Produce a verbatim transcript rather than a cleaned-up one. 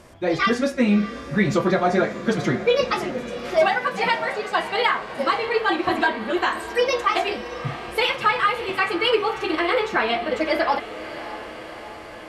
that is Christmas themed green. So for example, I'd say like Christmas tree. Green ice cream. So whatever comes to your head first, you just gotta spit it out. It might be pretty funny because you gotta be really fast. Green ice cream. Say if Ty and I say the exact same thing, we both take an M and M and try it, but the trick is they're all different.